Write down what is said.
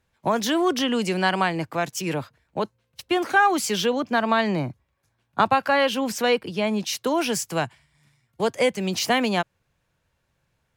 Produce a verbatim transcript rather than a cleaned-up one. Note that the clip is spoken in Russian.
Вот живут же люди в нормальных квартирах. Вот в пентхаусе живут нормальные. А пока я живу в своей... Я ничтожество. Вот эта мечта меня...